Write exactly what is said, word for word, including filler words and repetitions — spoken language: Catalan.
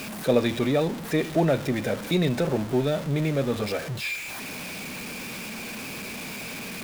que l'editorial té una activitat ininterrompuda mínima de dos anys.